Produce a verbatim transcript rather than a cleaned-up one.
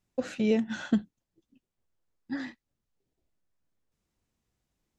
Sofia.